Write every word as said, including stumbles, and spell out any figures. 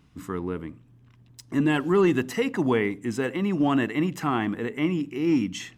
for a living. And that really the takeaway is that anyone at any time, at any age,